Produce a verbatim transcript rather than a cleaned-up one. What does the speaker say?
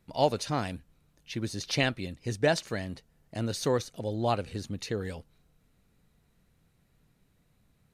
all the time. She was his champion, his best friend, and the source of a lot of his material.